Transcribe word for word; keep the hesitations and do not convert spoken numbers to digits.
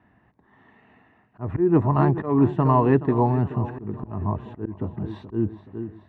Han flydde från anklagelserna av rättegången som skulle kunna ha slutat med stup.